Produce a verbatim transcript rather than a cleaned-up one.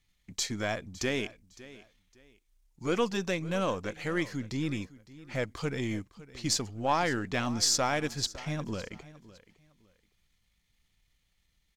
to that date. Little did they know that Harry Houdini had put a piece of wire down the side of his pant leg.